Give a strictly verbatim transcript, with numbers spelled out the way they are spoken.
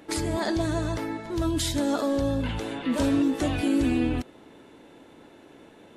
Tiada mangsa o gam taking